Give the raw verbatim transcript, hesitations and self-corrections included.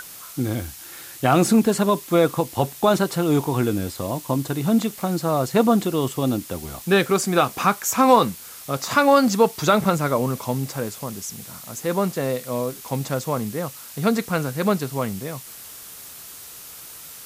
네. 양승태 사법부의 법관 사찰 의혹과 관련해서 검찰이 현직 판사 세 번째로 소환했다고요? 네, 그렇습니다. 박상원 창원지법 부장판사가 오늘 검찰에 소환됐습니다. 세 번째 어, 검찰 소환인데요. 현직 판사 세 번째 소환인데요.